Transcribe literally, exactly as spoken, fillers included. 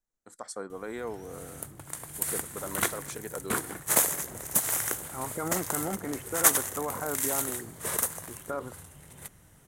يفتح صيدليه و... وكده بدل ما يشتغل في شركه ادويه. هو كان ممكن ممكن يشتغل، بس هو حابب يعني يشتغل